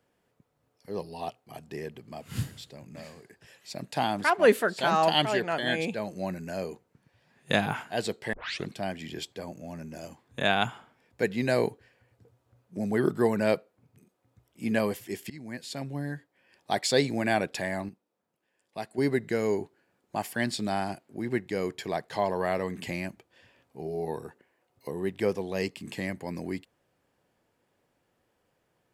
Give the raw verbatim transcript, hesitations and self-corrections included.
There's a lot I did that my parents don't know. Sometimes probably my, for Kyle, sometimes probably your not parents me. Don't want to know. Yeah. As a parent, sometimes you just don't want to know. Yeah. But you know, when we were growing up, you know, if if you went somewhere, like say you went out of town, like we would go, my friends and I, we would go to like Colorado and camp, or or we'd go to the lake and camp on the weekend.